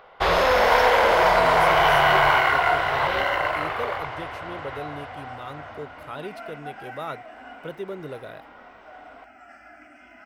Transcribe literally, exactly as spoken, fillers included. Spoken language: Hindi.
एकल अध्यक्ष में बदलने की मांग को खारिज करने के बाद प्रतिबंध लगाया।